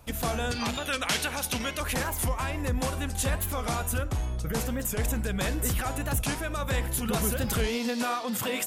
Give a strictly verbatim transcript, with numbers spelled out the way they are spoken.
gefallen. Aber dein Alter hast du mir doch erst vor einem Monat im Chat verraten. Wirst du mit sechzehn dement? Ich rate das Griff immer wegzulassen. Du bist den Tränen nah und frägst